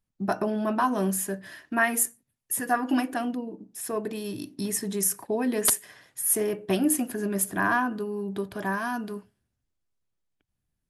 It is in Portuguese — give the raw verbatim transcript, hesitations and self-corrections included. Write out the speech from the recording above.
ba uma balança. Mas você estava comentando sobre isso de escolhas, você pensa em fazer mestrado, doutorado?